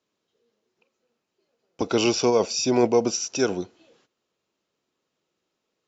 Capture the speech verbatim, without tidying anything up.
покажи слова все мы бабы стервы